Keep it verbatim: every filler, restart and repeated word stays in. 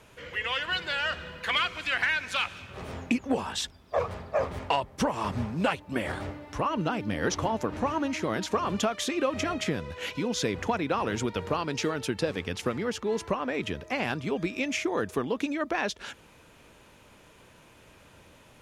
We know you're in there. Come out with your hands up. It was a prom nightmare. Prom nightmares call for prom insurance from Tuxedo Junction. You'll save twenty dollars with the prom insurance certificates from your school's prom agent, and you'll be insured for looking your best